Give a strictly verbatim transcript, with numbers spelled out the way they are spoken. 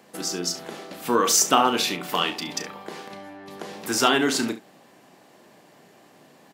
emphasis for astonishing fine detail. Designers in the